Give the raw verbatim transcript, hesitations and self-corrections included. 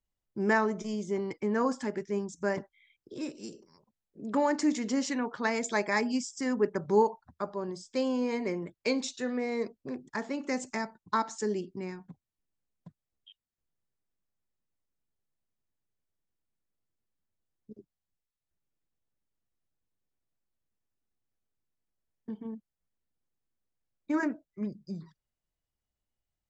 melodies and, and those type of things. But it, going to traditional class like I used to with the book up on the stand and instrument, I think that's obsolete now. Mm-hmm. You and